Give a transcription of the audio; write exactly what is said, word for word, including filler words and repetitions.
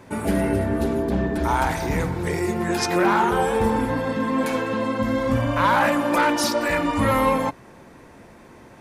I hear babies cry, I watch them grow.